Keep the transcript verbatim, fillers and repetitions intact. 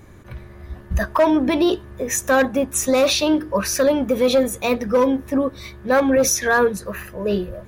The company started slashing or selling divisions and going through numerous rounds of layoffs.